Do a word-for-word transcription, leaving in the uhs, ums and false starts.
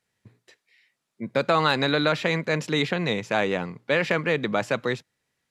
Totoo nga, nalolost siya yung translation eh, sayang. Pero syempre, di ba, sa pers-